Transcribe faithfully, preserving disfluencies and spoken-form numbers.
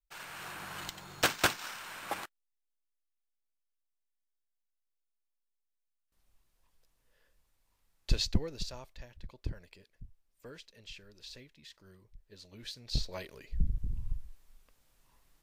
To store the soft tactical tourniquet, first ensure the safety screw is loosened slightly.